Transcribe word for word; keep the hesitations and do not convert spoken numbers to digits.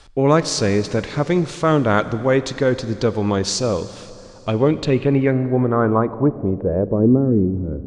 All I say is that having found out the way to go to the devil myself, I won't take any young woman I like with me there by marrying her.